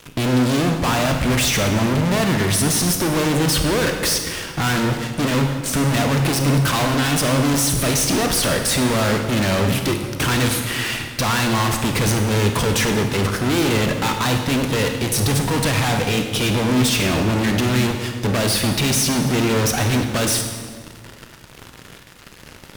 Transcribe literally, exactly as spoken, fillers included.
and you buy up your struggling competitors. This is the way this works. Um, you know, Food Network is going to colonize all these feisty upstarts who are, you know, kind of dying off because of the culture that they've created. I think that it's difficult to have a cable news channel when you're doing the BuzzFeed Tasty videos. I think Buzz